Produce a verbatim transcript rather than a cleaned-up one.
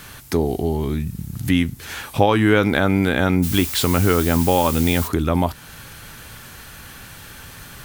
Och, och vi har ju en, en, en blick som är högre än bara den enskilda matchen.